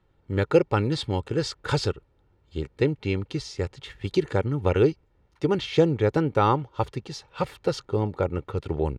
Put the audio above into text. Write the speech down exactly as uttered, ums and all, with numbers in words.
مےٚ کٔر پننس موکلس کھسٕر ییٚلہ تٔمۍ ٹیم کہ صحتٕچ فکر کرنہٕ ورٲے تمن شین ریتن تام ہفتہٕ کس ہفتس کٲم کرنہٕ خٲطرٕ ووٚن۔